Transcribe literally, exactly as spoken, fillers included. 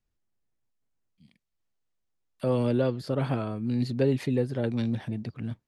اه لا بصراحة بالنسبة لي الفيل الأزرق أجمل من الحاجات دي كلها.